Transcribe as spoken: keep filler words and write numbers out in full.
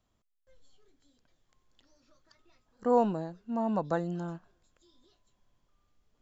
роме мама больна